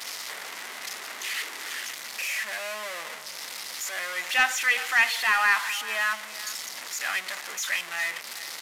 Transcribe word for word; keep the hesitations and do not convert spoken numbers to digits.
Cool. So we've just refreshed our app here. Let's go into full screen mode.